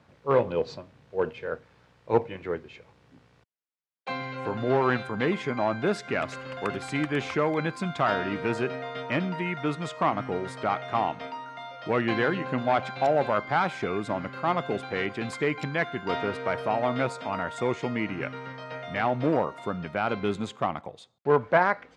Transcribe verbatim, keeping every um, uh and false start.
Earl Nilsen, Board Chair. I hope you enjoyed the show. For more information on this guest or to see this show in its entirety, visit N V Business Chronicles dot com. While you're there, you can watch all of our past shows on the Chronicles page and stay connected with us by following us on our social media. Now more from Nevada Business Chronicles. We're back